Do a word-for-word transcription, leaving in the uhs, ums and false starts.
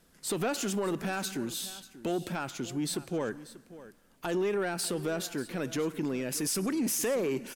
Sylvester's one of the pastors, bold pastors we support. I later asked Sylvester, kind of jokingly, I say, so what do you say